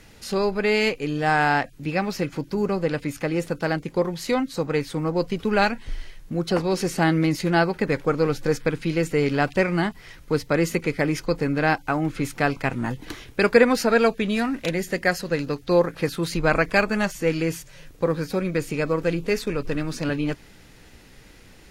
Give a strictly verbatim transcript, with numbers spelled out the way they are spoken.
sobre la, digamos, el futuro de la Fiscalía Estatal Anticorrupción, sobre su nuevo titular. Muchas voces han mencionado que de acuerdo a los tres perfiles de la terna, pues parece que Jalisco tendrá a un fiscal carnal. Pero queremos saber la opinión, en este caso, del doctor Jesús Ibarra Cárdenas. Él es profesor investigador del ITESO y lo tenemos en la línea.